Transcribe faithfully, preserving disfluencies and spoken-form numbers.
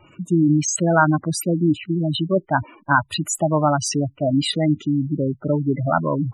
kdy myslela na poslední chvíle života a představovala si, jaké myšlenky budou proudit hlavou,